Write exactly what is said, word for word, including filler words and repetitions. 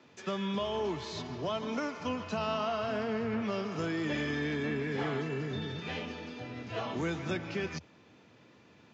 It's the most wonderful time of the year with the kids.